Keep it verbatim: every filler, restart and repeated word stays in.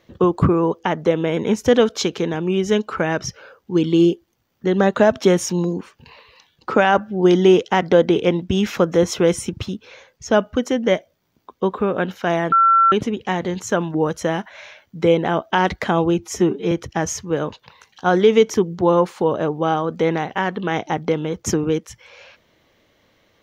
okra at them, and instead of chicken I'm using crabs wele. Then my crab just move. Crab wele adode and beef for this recipe. So I'm putting the okra on fire. I'm going to be adding some water. Then I'll add kanwe to it as well. I'll leave it to boil for a while. Then I add my ademe to it.